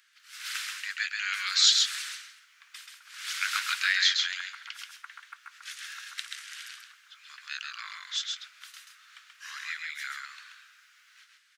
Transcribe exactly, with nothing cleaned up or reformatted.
bit nervous. It's been a couple of days for me. So I'm a bit lost. Right, here we go.